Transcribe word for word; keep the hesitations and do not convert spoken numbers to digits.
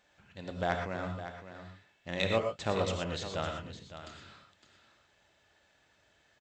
in the background, and it'll tell us when it's done.